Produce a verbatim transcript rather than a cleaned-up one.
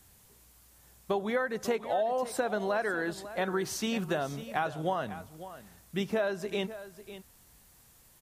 But we are to take all seven letters and receive them as one. Because in